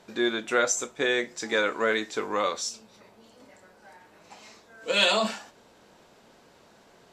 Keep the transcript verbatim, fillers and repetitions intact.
do to dress the pig to get it ready to roast? Well,